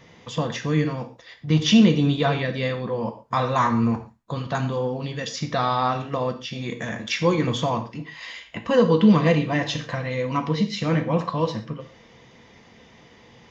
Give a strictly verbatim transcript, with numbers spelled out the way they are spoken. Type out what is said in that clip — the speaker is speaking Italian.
lo so, ci vogliono decine di migliaia di euro all'anno, contando università, alloggi, eh, ci vogliono soldi. E poi dopo tu magari vai a cercare una posizione, qualcosa, e poi dopo